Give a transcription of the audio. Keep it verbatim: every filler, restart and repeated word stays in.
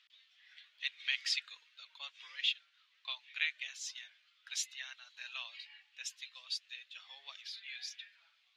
In Mexico, the corporation Congregación Cristiana de los Testigos de Jehová is used.